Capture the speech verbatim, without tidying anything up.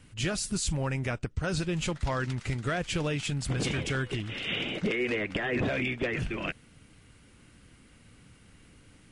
just this morning got the presidential pardon. Congratulations, Mister Turkey. Hey there, guys. How you guys doing?